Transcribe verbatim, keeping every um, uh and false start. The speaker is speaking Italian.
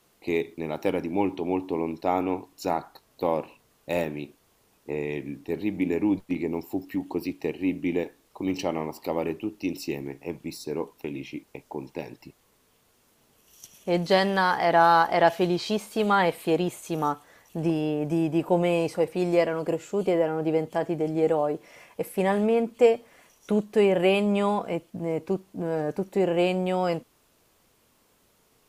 che nella terra di molto molto lontano Zack, Thor, Amy e il terribile Rudy che non fu più così terribile cominciarono a scavare tutti insieme e vissero felici e contenti. E Jenna era, era felicissima e fierissima di, di- di come i suoi figli erano cresciuti ed erano diventati degli eroi. E finalmente tutto il regno, e, e tut- eh, tutto il regno